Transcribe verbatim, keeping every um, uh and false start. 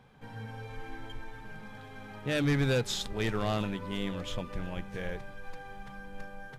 Yeah, maybe that's later on in the game or something like that.